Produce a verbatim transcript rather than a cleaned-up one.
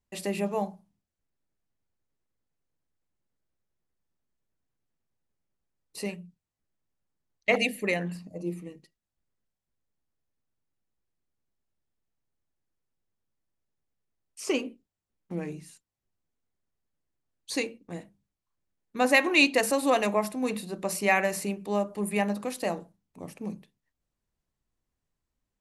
esteja bom. Sim. É diferente, é diferente. Sim, é isso. Sim, é. Mas é bonito essa zona, eu gosto muito de passear assim pela, por Viana do Castelo. Gosto muito.